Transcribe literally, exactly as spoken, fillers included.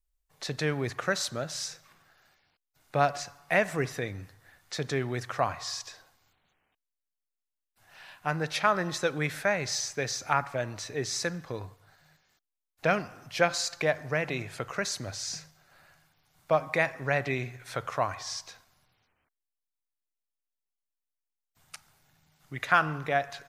to do with Christmas, but everything to do with Christ. And the challenge that we face this Advent is simple. Don't just get ready for Christmas, but get ready for Christ. We can get